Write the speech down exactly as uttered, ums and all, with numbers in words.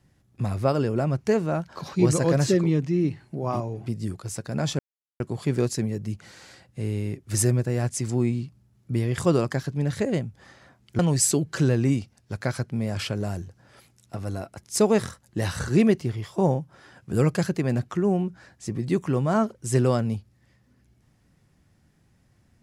המעבר לעולם הטבע, כוחי ועוצם ידי, וואו. בדיוק, הסכנה של כוחי ועוצם ידי. וזה באמת היה הציווי ביריחו, לא לקחת מן החרם. לנו איסור כללי לקחת מהשלל, אבל הצורך להחרים את יריחו, ולא לקחת ממנה כלום, זה בדיוק לומר, זה לא אני.